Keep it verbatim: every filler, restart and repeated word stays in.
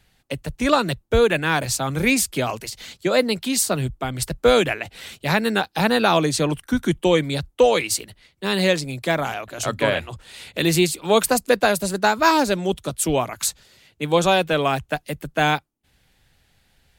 että tilanne pöydän ääressä on riskialtis jo ennen kissan hyppäämistä pöydälle, ja hänellä, hänellä olisi ollut kyky toimia toisin. Näin Helsingin käräjäoikeus on okay. todennut. Eli siis voiko tästä vetää, jos tässä vetää vähän sen mutkat suoraksi, niin voisi ajatella, että, että tämä